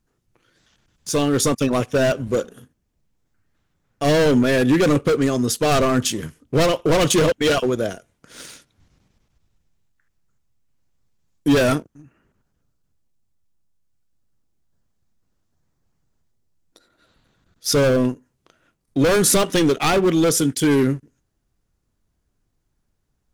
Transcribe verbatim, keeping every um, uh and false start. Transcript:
song or something like that. But oh man, you're gonna put me on the spot, aren't you? Why don't Why don't you help me out with that? Yeah. So learn something that I would listen to